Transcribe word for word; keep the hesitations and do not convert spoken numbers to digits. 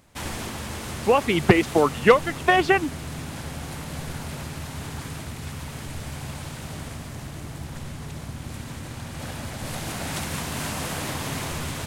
Fluffy baseboard yogurt vision?